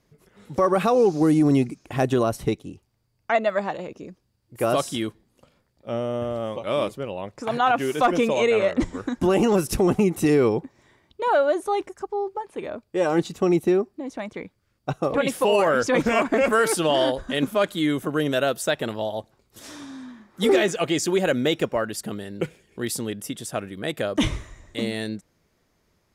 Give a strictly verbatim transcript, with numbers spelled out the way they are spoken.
Barbara, how old were you when you had your last hickey? I never had a hickey. Gus? Fuck you. Uh, Fuck oh, you. It's been a long time. Because I'm not a Dude, fucking so idiot. Blaine was twenty-two. No, it was like a couple of months ago. Yeah, aren't you twenty-two? No, he's twenty-three. Oh. twenty-four. twenty-four. First of all, and fuck you for bringing that up. Second of all, you guys, okay, so we had a makeup artist come in recently to teach us how to do makeup, and